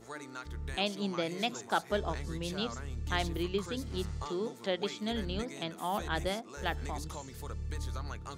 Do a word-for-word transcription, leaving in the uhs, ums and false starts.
And in the next couple of minutes, I'm releasing it to traditional news and all other platforms.